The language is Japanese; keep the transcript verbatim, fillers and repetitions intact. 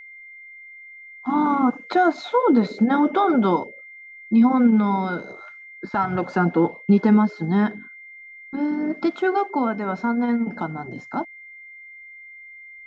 ああ、じゃあそうですね。ほとんど日本のさんろくさんと似てますね。えー、で、中学校はではさんねんかんなんですか？